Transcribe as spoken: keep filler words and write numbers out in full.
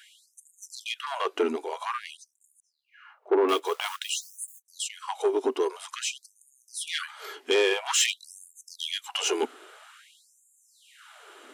どうなってるのかわからない。コロナ禍ではですね、運ぶことは難しい。えー、もし、今年も